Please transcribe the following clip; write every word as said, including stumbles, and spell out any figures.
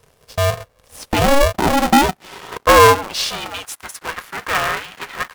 Spin. Um, she meets this wonderful guy in her